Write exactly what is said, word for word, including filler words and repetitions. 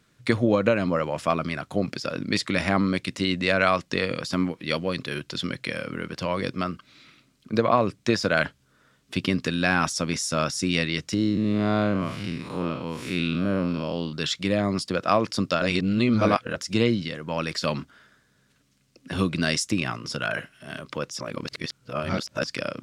mycket hårdare än vad det var för alla mina kompisar. Vi skulle hem mycket tidigare alltid. Sen, jag var inte ute så mycket överhuvudtaget. Men det var alltid sådär. Fick inte läsa vissa serietidningar och filmer och åldersgräns. Du vet, allt sånt där. Nymballarättsgrejer var liksom huggna i sten sådär. På ett slag av ett vis. Jag ska